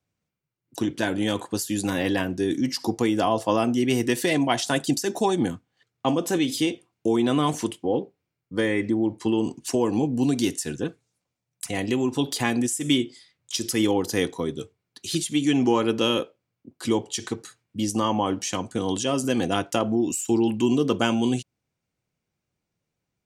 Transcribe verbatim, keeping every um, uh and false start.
Kulüpler Dünya Kupası yüzünden elendi. üç kupayı da al falan diye bir hedefi en baştan kimse koymuyor. Ama tabii ki oynanan futbol ve Liverpool'un formu bunu getirdi. Yani Liverpool kendisi bir çıtayı ortaya koydu. Hiçbir gün bu arada Klopp çıkıp biz namağlup şampiyon olacağız demedi. Hatta bu sorulduğunda da ben bunu